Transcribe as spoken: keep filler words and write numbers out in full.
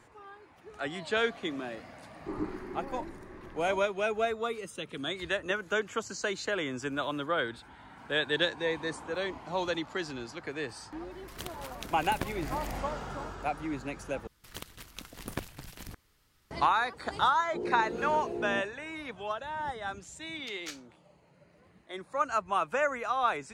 Are you joking, mate? I can't. Wait, wait, wait, wait, wait a second, mate. You don't never don't trust the Seychellians in the on the road. They they don't they they, they don't hold any prisoners. Look at this. Beautiful. Man, that view is that view is next level. I I cannot believe what I am seeing in front of my very eyes.